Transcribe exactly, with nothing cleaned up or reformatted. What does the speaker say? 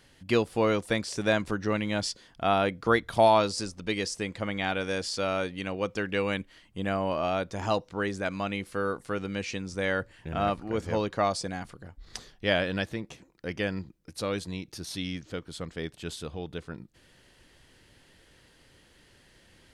Guilfoyle, thanks to them for joining us. Uh, great cause is the biggest thing coming out of this. Uh, you know, what they're doing, you know, uh, to help raise that money for, for the missions there uh, Africa, with yeah. Holy Cross in Africa. Yeah, and I think, again, it's always neat to see Focus on Faith, just a whole different